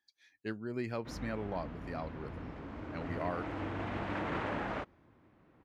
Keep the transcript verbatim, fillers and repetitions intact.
It really helps me out a lot with the algorithm, and we are